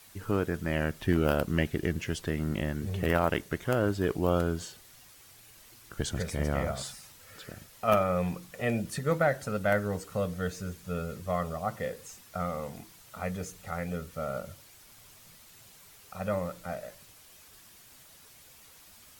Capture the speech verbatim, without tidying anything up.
hood in there to uh, make it interesting and mm-hmm. chaotic because it was Christmas, Christmas chaos. chaos. That's right. Um, and to go back to the Bad Girls Club versus the Von Rockets, um, I just kind of, uh, I don't, I,